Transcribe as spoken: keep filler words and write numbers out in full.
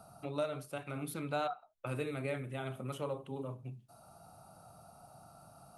والله انا مستني، احنا الموسم ده بهدلنا جامد يعني، ما خدناش ولا بطوله.